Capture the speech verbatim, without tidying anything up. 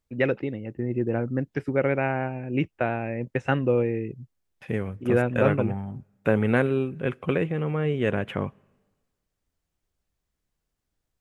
ya lo tiene, ya tiene literalmente su carrera lista, empezando eh, Sí, pues, y entonces dan- era dándole. como terminar el, el colegio nomás y ya era chao.